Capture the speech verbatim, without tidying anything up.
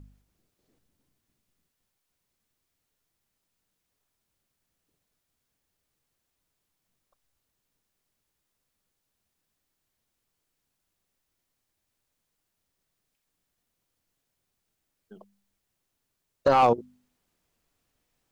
Ciao.